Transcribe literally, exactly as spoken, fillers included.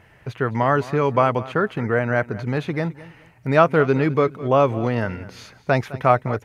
pastor of Mars Hill Bible Church in Grand Rapids, Michigan, and the author of the new book, Love Wins. Thanks for talking with me.